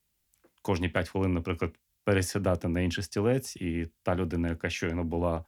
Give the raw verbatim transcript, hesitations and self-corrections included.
кожні п'ять хвилин, наприклад, пересідати на інший стілець, і та людина, яка щойно була